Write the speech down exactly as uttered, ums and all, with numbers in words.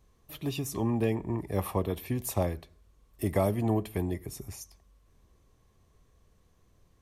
Wirtschaftliches Umdenken erfordert viel Zeit, egal wie notwendig es ist.